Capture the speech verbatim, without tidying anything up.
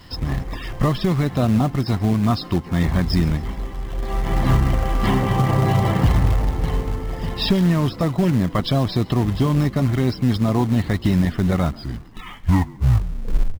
Пра ўсё гэта на працягу наступнай гадзіны. Сёння ў Стакгольме пачаўся трохдзённы кангрэс Міжнароднай хакейнай федэрацыі.